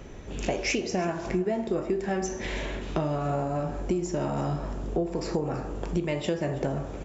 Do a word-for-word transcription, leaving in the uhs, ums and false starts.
like trips ah, we went to a few times uh this uh old folks home ah dementia centre